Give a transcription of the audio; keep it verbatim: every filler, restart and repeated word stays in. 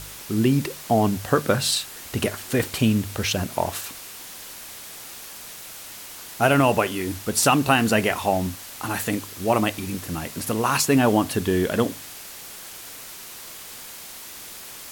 Lead on Purpose to get fifteen percent off. I don't know about you, but sometimes I get home and I think, what am I eating tonight? It's the last thing I want to do. I don't